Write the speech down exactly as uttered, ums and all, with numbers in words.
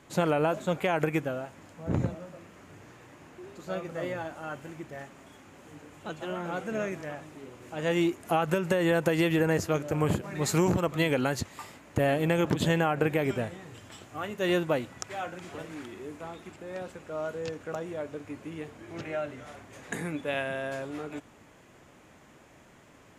तुसां लाला तुसां क्या आर्डर कीता दा तुसां कीता है आदिल कीता है आदिल आदिल कीता है अच्छा जी आदिल ते जेह्ड़ा तैयब जेह्ड़ा इस वक्त मसरूफ न अपनी गल्लां च ते इन्हां कोल पुछने ने आर्डर क्या कीता है हाँ जी तैयब भाई क्या आर्डर कीता जी तां कीते है सरकार कढ़ाई आर्डर कीती है हुंडे वाली ते